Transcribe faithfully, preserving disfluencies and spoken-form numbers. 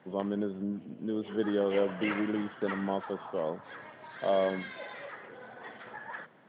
I'm in his newest video that'll be released in a month or so. Um,